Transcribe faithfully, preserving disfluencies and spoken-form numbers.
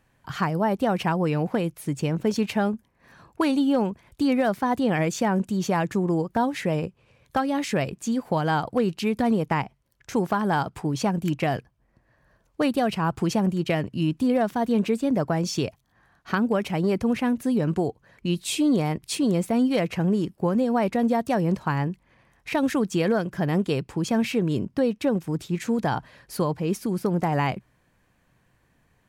海外调查委员会此前分析称，为利用地热发电而向地下注入高水高压水，激活了未知断裂带，触发了浦项地震。为调查浦项地震与地热发电之间的关系，韩国产业通商资源部于去年去年三月成立国内外专家调研团，上述结论可能给浦项市民对政府提出的索赔诉讼带来